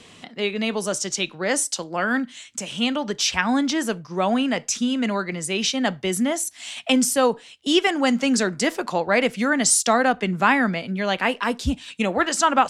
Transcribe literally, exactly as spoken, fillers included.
It enables us to take risks, to learn, to handle the challenges of growing a team, an organization, a business. And so even when things are difficult, right? If you're in a startup environment and you're like, I, I can't, you know, we're just not about